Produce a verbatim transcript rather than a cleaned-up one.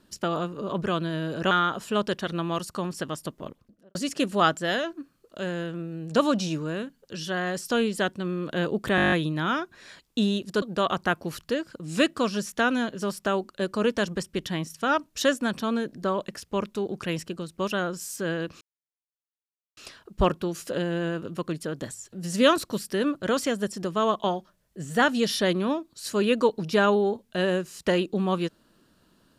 obrony na flotę czarnomorską w Sewastopolu. Rosyjskie władze dowodziły, że stoi za tym Ukraina i do, do ataków tych wykorzystany został korytarz bezpieczeństwa przeznaczony do eksportu ukraińskiego zboża z portów w okolicy Odessy. W związku z tym Rosja zdecydowała o zawieszeniu swojego udziału w tej umowie.